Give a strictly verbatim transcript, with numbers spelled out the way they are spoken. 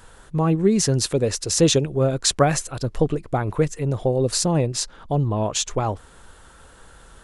My reasons for this decision were expressed at a public banquet in the Hall of Science on March twelfth.